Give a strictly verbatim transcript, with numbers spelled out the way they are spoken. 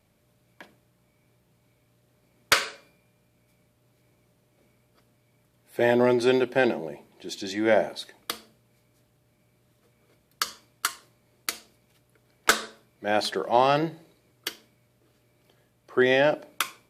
Fan runs independently, just as you ask. Master on. Preamp